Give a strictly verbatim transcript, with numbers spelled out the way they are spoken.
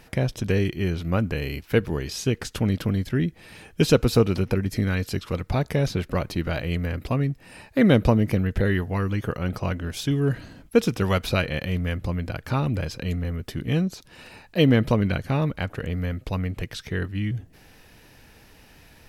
Today is Monday, February sixth, twenty twenty-three. This episode of the thirty-two ninety-six Weather Podcast is brought to you by Amen Plumbing. Amen Plumbing can repair your water leak or unclog your sewer. Visit their website at amen plumbing dot com. That's Amen with two N's. amen plumbing dot com. After Amen Plumbing takes care of you.